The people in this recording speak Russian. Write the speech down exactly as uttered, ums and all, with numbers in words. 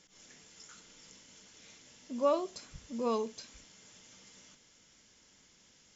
gold gold